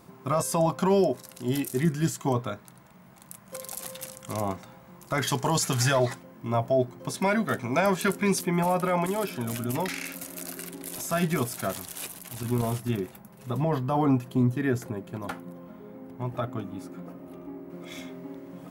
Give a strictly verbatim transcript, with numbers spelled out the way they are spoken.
Рассела Кроу и Ридли Скотта. Вот. Так что просто взял на полку. Посмотрю как. Да, я вообще, в принципе, мелодрамы не очень люблю, но сойдет, скажем, за девяносто девять. Да, может, довольно-таки интересное кино. Вот такой диск.